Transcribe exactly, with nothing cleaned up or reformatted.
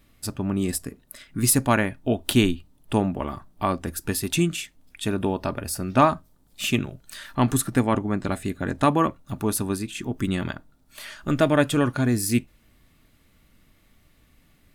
săptămânii este: vi se pare ok tombola Alt-Text P S cinci? Cele două tabere sunt da și nu. Am pus câteva argumente la fiecare tabără, apoi o să vă zic și opinia mea. În tabăra celor care zic